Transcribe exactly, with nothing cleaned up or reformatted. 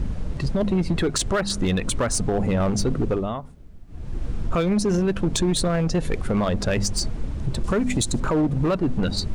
"It is not easy to express the inexpressible," he answered with a laugh. "Holmes is a little too scientific for my tastes. It approaches to cold-bloodedness.